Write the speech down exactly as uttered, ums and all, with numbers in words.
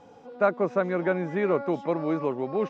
Tako sam i organizirao tu prvu izložbu Buš.